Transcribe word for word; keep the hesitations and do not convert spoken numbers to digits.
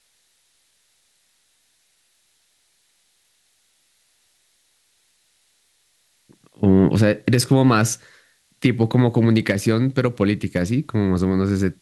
O, o sea, eres como más tipo como comunicación, pero política, ¿sí? Como más o menos ese,